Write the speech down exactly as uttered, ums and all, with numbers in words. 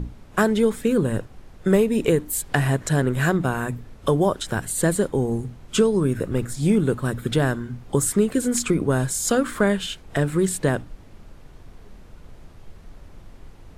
And you'll feel it. Maybe it's a head-turning handbag, a watch that says it all, jewelry that makes you look like the gem, or sneakers and streetwear so fresh every step.